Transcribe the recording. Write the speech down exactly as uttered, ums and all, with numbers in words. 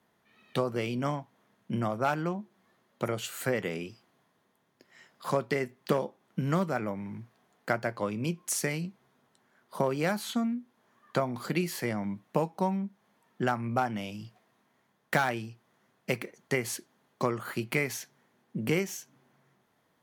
to deino nodalo prosferei. Hote to nodalon katakoimitsei, hoiason ton chryseon pokon lambanei, kai ek tes kolchikes ges